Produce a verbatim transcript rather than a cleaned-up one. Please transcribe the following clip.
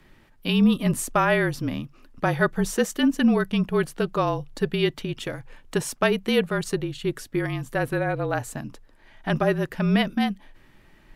Amy inspires me by her persistence in working towards the goal to be a teacher, despite the adversity she experienced as an adolescent, and by the commitment